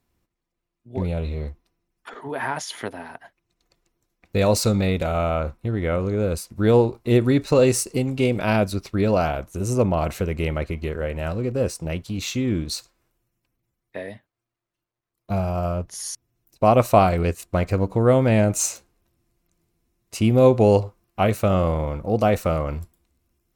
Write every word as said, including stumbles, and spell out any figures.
What? Get me out of here. Who asked for that? They also made, uh, here we go, look at this. Real, it replaced in-game ads with real ads. This is a mod for the game I could get right now. Look at this, Nike shoes. Okay. Uh, Spotify with My Chemical Romance. T-Mobile, iPhone, old iPhone.